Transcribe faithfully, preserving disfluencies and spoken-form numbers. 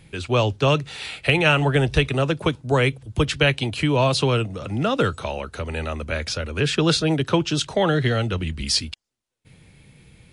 as well. Doug, hang on. We're going to take another quick break. We'll put you back in queue. Also, a, another caller coming in on the backside of this. You're listening to Coach's Corner here on W B C.